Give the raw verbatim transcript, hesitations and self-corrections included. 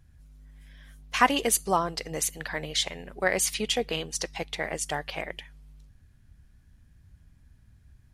Patty is blonde in this incarnation, whereas future games depict her as dark-haired.